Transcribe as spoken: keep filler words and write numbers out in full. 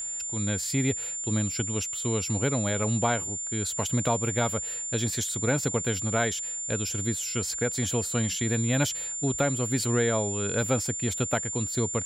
na Síria. Pelo menos duas pessoas morreram. Era um bairro que supostamente albergava agências de segurança, quartéis-generais dos serviços secretos e instalações iranianas. O Times of Israel avança que este ataque aconteceu a partir